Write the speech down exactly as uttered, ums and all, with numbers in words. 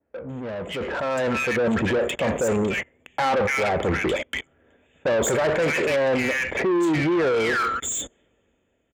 you know, the time for them to get something out of Bradley Beal. So, because I think in two years,